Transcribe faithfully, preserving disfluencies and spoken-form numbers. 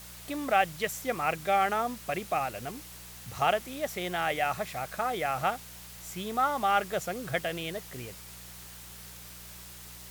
किं राज्यस्य मार्गाणां परिपालनं भारतीयसेनायाः शाखायाः सीमामार्गसङ्घटनेन क्रियते।